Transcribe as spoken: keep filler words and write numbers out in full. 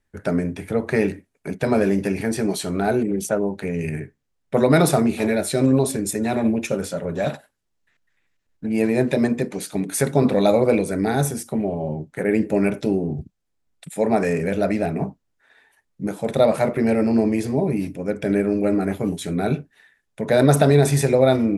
Exactamente. Creo que el, el tema de la inteligencia emocional es algo que, por lo menos a mi generación, nos enseñaron mucho a desarrollar. Y evidentemente, pues como que ser controlador de los demás es como querer imponer tu, tu forma de ver la vida, ¿no? Mejor trabajar primero en uno mismo y poder tener un buen manejo emocional, porque además también así se logran